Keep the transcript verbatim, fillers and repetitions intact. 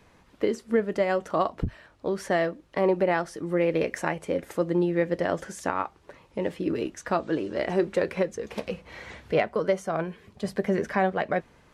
this Riverdale top. Also, anybody else really excited for the new Riverdale to start in a few weeks? Can't believe it. Hope Jughead's okay. But yeah, I've got this on just because it's kind of like my